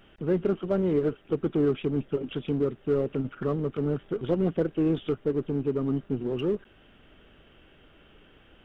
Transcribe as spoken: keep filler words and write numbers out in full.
Zainteresowanie jest, dopytują się miejscowi przedsiębiorcy o ten schron, natomiast żadnej oferty jeszcze z tego, co mi wiadomo, nikt nie złożył.